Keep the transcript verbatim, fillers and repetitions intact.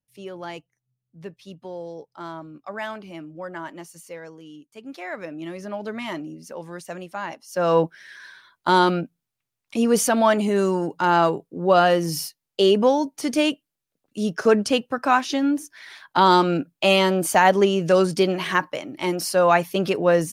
feel like the people um, around him were not necessarily taking care of him. You know, he's an older man. He's over seventy-five. So um, he was someone who uh, was able to take, he could take precautions. Um, and sadly, those didn't happen. And so I think it was